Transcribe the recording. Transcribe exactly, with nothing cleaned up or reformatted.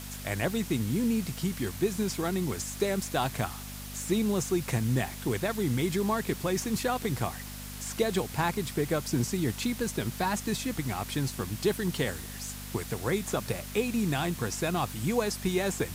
and everything you need to keep your business running with Stamps dot com. Seamlessly connect with every major marketplace and shopping cart. Schedule package pickups and see your cheapest and fastest shipping options from different carriers, with the rates up to eighty-nine percent off U S P S and